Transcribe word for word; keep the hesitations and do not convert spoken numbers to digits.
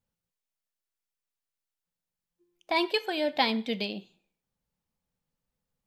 Thank you for your time today.